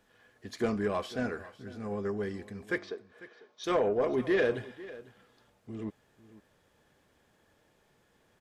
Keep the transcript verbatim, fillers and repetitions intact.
it's going to be off center. There's no other way you can fix it. So what we did was we